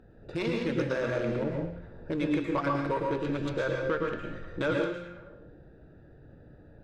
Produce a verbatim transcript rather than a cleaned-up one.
ten can be that anymore, and you can find the coefficient of static friction. Notice